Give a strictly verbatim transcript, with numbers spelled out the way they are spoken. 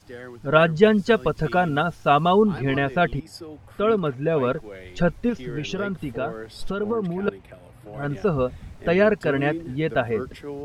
राज्यांच्या पथकांना सामावून घेण्यासाठी तळमजल्यावर छत्तीस विश्रांतिका सर्व मूलसह तयार करण्यात येत आहेत.